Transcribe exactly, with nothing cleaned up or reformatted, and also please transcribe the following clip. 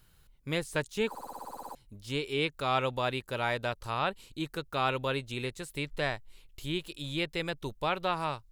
में सच्चैं खुश आं जे एह् कारोबारी कराए दा थाह्‌र इक कारोबारी जिले च स्थित ऐ। ठीक इ'यै ते में तुप्पा 'रदा हा।